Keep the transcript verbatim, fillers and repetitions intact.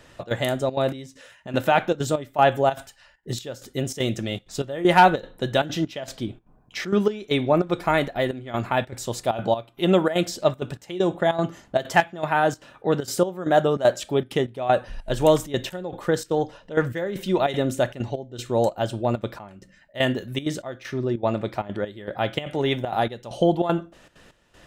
their hands on one of these. And the fact that there's only five left is just insane to me. So there you have it, the Dungeon Chess Key. Truly a one-of-a-kind item here on Hypixel Skyblock, in the ranks of the Potato Crown that Techno has, or the Silver Meadow that Squid Kid got, as well as the Eternal Crystal. There are very few items that can hold this role as one-of-a-kind, and these are truly one-of-a-kind right here. I can't believe that I get to hold one.